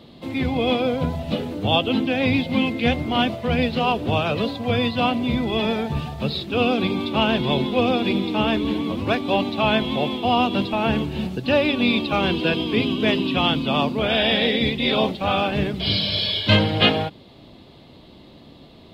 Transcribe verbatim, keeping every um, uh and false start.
Modern days will get my praise, our wireless ways are newer. A sterling time, a whirling time, a record time for Father Time. The daily times that Big Ben chimes are radio time.